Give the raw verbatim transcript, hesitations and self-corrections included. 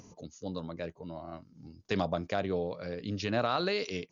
confondono magari con una, un tema bancario eh, in generale, e